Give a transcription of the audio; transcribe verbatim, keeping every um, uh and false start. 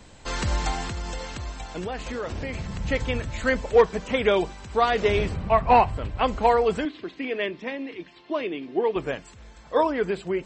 Unless you're a fish, chicken, shrimp, or potato, Fridays are awesome. I'm Carl Azuz for C N N ten explaining world events. Earlier this week,